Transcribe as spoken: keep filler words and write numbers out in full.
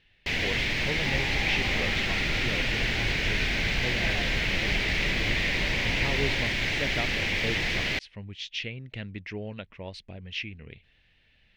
Cargoes must be set up at both sides, from which chain can be drawn across by machinery.